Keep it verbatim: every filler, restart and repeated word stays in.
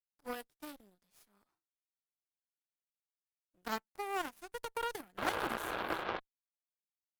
聞こえているのでしょう。学校は遊ぶところではないのですよ。